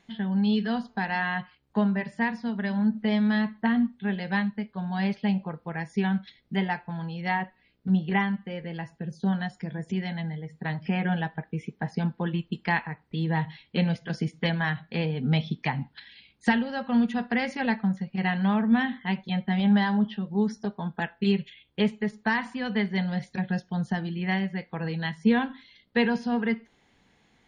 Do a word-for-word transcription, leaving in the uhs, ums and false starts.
reunidos para conversar sobre un tema tan relevante como es la incorporación de la comunidad migrante, de las personas que residen en el extranjero, en la participación política activa en nuestro sistema eh, mexicano. Saludo con mucho aprecio a la consejera Norma, a quien también me da mucho gusto compartir este espacio desde nuestras responsabilidades de coordinación, pero sobre